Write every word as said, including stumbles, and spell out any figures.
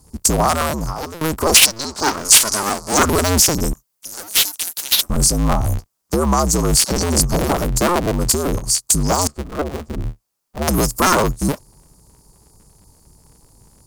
to honor and highly requested newcomers for their award-winning singing. Customers in mind, their modular skin is made out of durable materials to last and with Pro, you